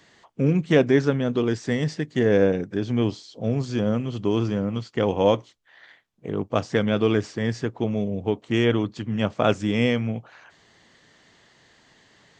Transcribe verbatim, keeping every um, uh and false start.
Um que é desde a minha adolescência, que é desde os meus onze anos, doze anos, que é o rock. Eu passei a minha adolescência como um roqueiro, tive minha fase emo,